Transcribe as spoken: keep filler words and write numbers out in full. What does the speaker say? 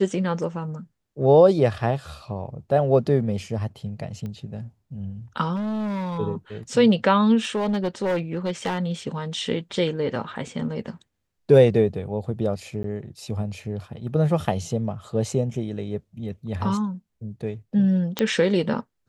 是经常做饭吗？我也还好，但我对美食还挺感兴趣的。嗯，对对哦，对对所以你刚刚说那个做鱼和虾，你喜欢吃这一类的海鲜类的？对对对，我会比较吃，喜欢吃海，也不能说海鲜嘛，河鲜这一类也也也还行。哦，嗯，对对嗯，就水里的。